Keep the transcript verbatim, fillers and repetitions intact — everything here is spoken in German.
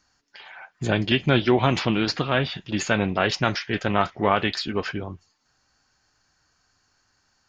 Sein Gegner Johann von Österreich ließ seinen Leichnam später nach Guadix überführen.